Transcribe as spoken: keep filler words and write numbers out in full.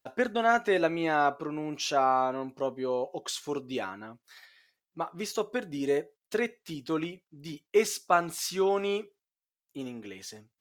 Perdonate la mia pronuncia non proprio oxfordiana, ma vi sto per dire tre titoli di espansioni in inglese.